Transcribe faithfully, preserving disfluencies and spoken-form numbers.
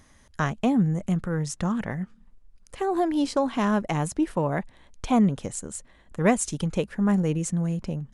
I am the emperor's daughter. Tell him he shall have, as before, ten kisses. The rest he can take from my ladies in waiting.